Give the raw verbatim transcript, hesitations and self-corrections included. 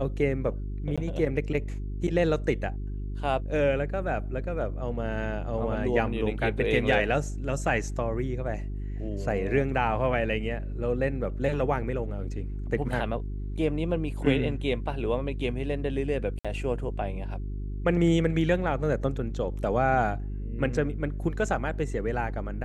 เอาเกมแบบมินิเกมเล็กๆที่เล่นแล้วติดอ่ะครับเออแล้วก็แบบแล้วก็แบบเอามาเอามายำรวมกันเป็นเกมใหญ่แล้วแล้วใส่สตอรี่เข้าไปใส่เรื่องราวเข้าไปอะไรเงี้ยเราเล่นแบบเล่นระว่างไม่ลงเอาจริงๆผมถามว่าเกมนี้มันมีเควสเอ็นเกมป่ะหรือว่ามันเป็นเกมให้เล่นได้เรื่อยๆแบบแคชชวลทั่วไปเงี้ยครับมันมีมันมีเรื่องราวตั้งแต่ต้นจนจบแต่ว่ามันจะมันคุณก็สามารถไปเสียเวลากับมัน